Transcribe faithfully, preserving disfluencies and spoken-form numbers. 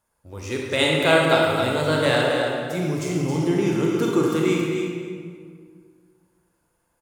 म्हजें pan card दाखयना जाल्यार ती म्हजी नोंदणी रद्द करतली.